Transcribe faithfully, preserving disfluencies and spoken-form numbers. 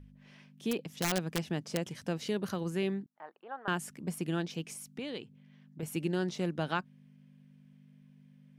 כי אפשר לבקש מהצ'אט לכתוב שיר בחרוזים על אילון מאסק בסגנון שייקספירי, בסגנון של ברק